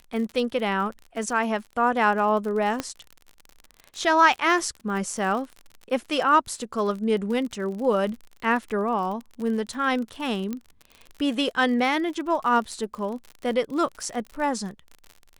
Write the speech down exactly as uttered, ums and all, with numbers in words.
and think it out as I have thought out all the rest? Shall I ask myself if the obstacle of midwinter would, after all, when the time came, be the unmanageable obstacle that it looks at present?